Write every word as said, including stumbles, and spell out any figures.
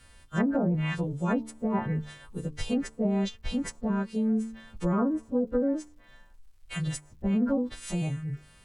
I'm going to have a white satin with a pink sash, pink stockings, brown slippers, and a spangled fan.